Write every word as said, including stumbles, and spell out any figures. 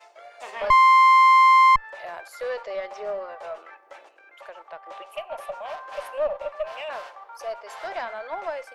Все это я делаю, скажем так, интуитивно, сама. То есть, ну, для меня вся эта история, она новая.